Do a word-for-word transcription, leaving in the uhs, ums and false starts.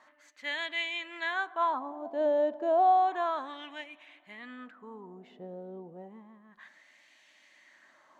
stood in a bothered good old way, and who shall wear